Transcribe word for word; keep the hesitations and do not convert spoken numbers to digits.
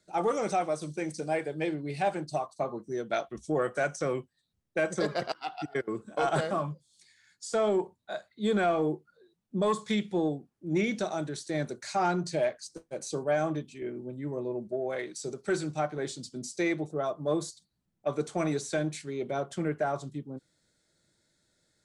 We're going to talk about some things tonight that maybe we haven't talked publicly about before, if that's so, that's okay with you. Okay. Um, so, uh, you know, most people need to understand the context that surrounded you when you were a little boy. So the prison population's been stable throughout most of the twentieth century, about two hundred thousand people in